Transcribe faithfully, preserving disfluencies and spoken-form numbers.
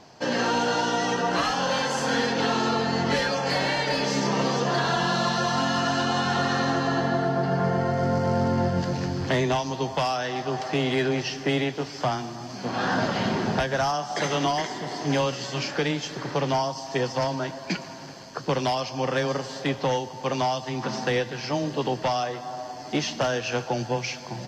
Em nome do Pai, do Filho e do Espírito Santo. Amém. A graça do nosso Senhor Jesus Cristo, que por nós se fez homem, que por nós morreu e ressuscitou, que por nós intercede junto do Pai, esteja convosco.